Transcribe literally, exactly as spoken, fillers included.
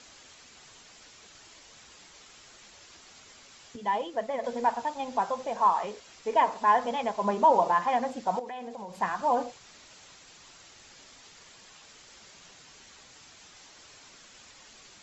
Thì đấy, vấn đề là tôi thấy bà thao tác nhanh quá, tôi phải hỏi. Với cả bà ơi, cái này là có mấy màu hả bà? Hay là nó chỉ có màu đen với màu xám thôi?